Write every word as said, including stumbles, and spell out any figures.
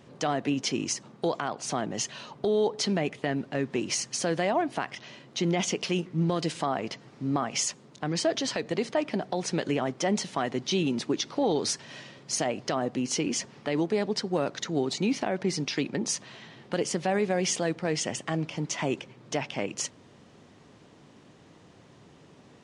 diabetes or Alzheimer's, or to make them obese. So they are, in fact, genetically modified mice. And researchers hope that if they can ultimately identify the genes which cause, say, diabetes, they will be able to work towards new therapies and treatments. But it's a very, very slow process and can take decades.